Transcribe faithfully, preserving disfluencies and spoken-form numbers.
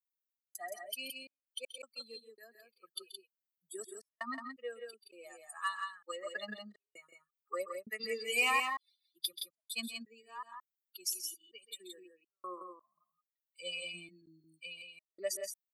¿Sabes qué? ¿Qué es lo que yo creo que porque yo también creo que ah, puede prender idea, puede prender la idea y que quien diga que sí, de hecho yo lo digo en, en las